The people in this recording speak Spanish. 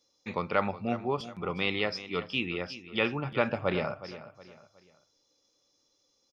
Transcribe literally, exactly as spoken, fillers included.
Encontramos musgos, bromelias y orquídeas, y algunas plantas variadas.